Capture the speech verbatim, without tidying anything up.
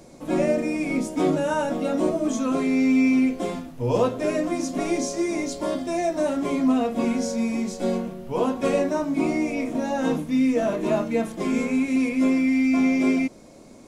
Φέρει στην άδεια μου ζωή, ποτέ μη σβήσεις, ποτέ να μη μ' αφήσεις, ποτέ να μη χαθεί αγάπη αυτή.